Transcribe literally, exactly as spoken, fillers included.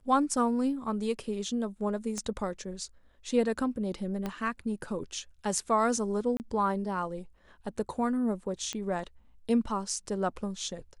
Once only, on the occasion of one of these departures, she had accompanied him in a hackney coach as far as a little blind alley, at the corner of which she read Impasse de la Planchette.